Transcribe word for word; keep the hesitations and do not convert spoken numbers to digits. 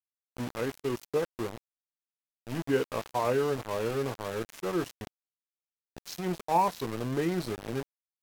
an I S O spectrum, you get a higher and higher and higher shutter speed. It seems awesome and amazing, and it